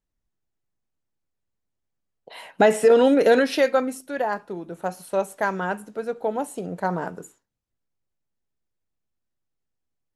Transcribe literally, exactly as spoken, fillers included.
Mas eu não, eu não chego a misturar tudo. Eu faço só as camadas, depois eu como assim, em camadas.